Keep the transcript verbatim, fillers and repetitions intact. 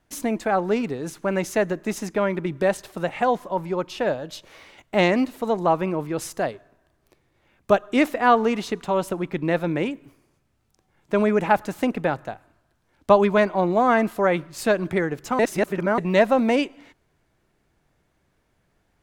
listening to our leaders when they said that this is going to be best for the health of your church and for the loving of your state. But if our leadership told us that we could never meet, then we would have to think about that. But we went online for a certain period of time. Yes, yes, we could never meet.